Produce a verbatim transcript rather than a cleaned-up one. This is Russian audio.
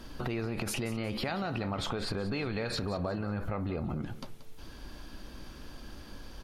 Языки окисления океана для морской среды являются глобальными проблемами.